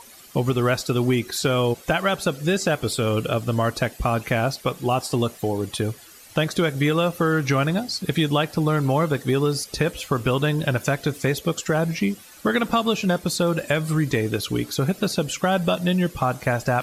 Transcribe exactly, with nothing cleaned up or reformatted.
over the rest of the week. So that wraps up this episode of the Martech Podcast, but lots to look forward to. Thanks to Akvile for joining us. If you'd like to learn more of Akvile's tips for building an effective Facebook strategy, we're going to publish an episode every day this week, so hit the subscribe button in your podcast app